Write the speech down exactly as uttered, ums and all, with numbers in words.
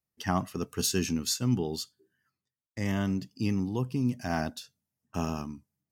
account for the precision of symbols. And in looking at um,